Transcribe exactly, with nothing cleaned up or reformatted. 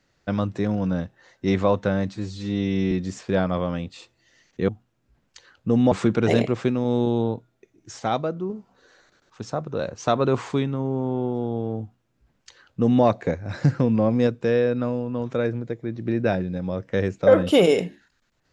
Vai manter um, né? E aí volta antes de, de esfriar novamente. Eu, no, mo- fui, por exemplo, eu É, fui no sábado. Foi sábado? É. Sábado eu fui no, no Moca. O nome até não, não traz muita credibilidade, né? Moca é é o restaurante. quê?